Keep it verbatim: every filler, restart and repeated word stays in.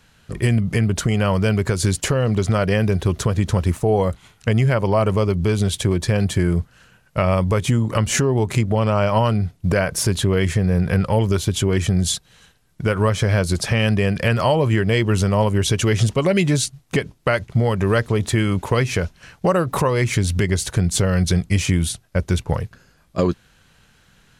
in in between now and then, because his term does not end until twenty twenty-four, and you have a lot of other business to attend to. Uh, but you, I'm sure, will keep one eye on that situation and, and all of the situations that Russia has its hand in, and all of your neighbors and all of your situations. But let me just get back more directly to Croatia. What are Croatia's biggest concerns and issues at this point? I would